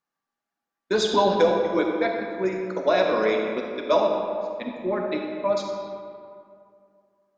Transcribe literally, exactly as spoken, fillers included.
This will help you effectively collaborate with developers and coordinate projects.